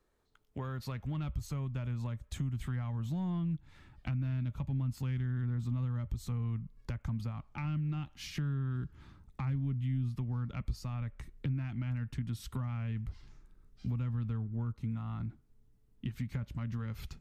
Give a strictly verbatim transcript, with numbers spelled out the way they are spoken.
where it's like one episode that is like two to three hours long, and then a couple months later there's another episode that comes out. I'm not sure I would use the word episodic in that manner to describe whatever they're working on, if you catch my drift.